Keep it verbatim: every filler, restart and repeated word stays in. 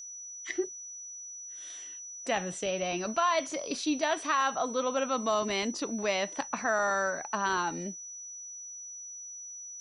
Devastating. But she does have a little bit of a moment with her um